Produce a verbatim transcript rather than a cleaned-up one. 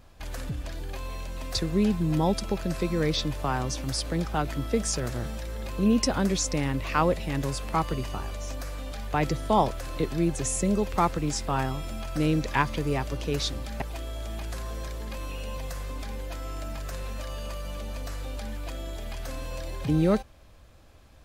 To read multiple configuration files from SpringCloud Config Server, we need to understand how it handles property files. By default, it reads a single properties file named after the application. In your